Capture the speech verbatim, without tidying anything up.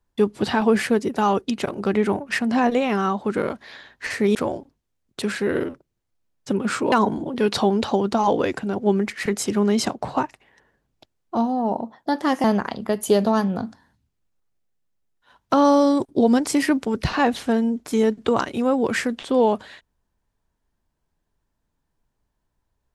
就不太会涉及到一整个这种生态链啊，或者是一种就是怎么说项目，就从头到尾，可能我们只是其中的一小块。哦，那大概哪一个阶段呢？呃，我们其实不太分阶段，因为我是做